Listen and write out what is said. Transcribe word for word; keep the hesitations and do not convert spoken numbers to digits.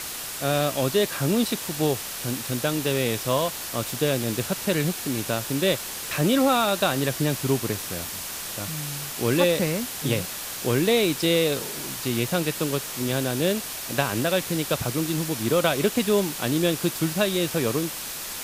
어, 어제 강훈식 후보 전, 전당대회에서 어, 주자였는데 사퇴를 했습니다. 근데 단일화가 아니라 그냥 드롭을 했어요. 그러니까 음, 원래 사퇴? 예. 원래 이제, 이제 예상됐던 것 중에 하나는 나 안 나갈 테니까 박용진 후보 밀어라 이렇게 좀 아니면 그 둘 사이에서 여론